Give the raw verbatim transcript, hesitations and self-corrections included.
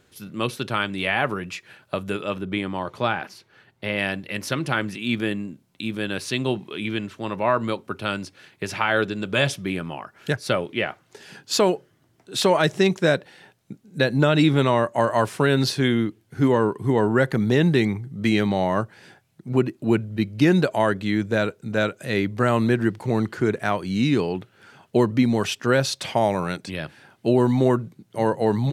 most of the time the average of the of the B M R class, and and sometimes even even a single even one of our milk per tons is higher than the best B M R. Yeah. So yeah. So so I think that that not even our, our, our friends who who are who are recommending B M R would would begin to argue that that a brown midrib corn could out yield or be more stress tolerant. Yeah. Or more, or or